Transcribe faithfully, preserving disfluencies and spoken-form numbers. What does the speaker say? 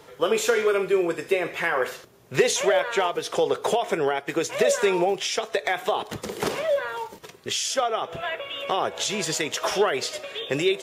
Let me show you what I'm doing with the damn parrot. This wrap job is called a coffin wrap because this thing won't shut the F up. Hello. Shut up. Oh, Jesus H. Christ. And the H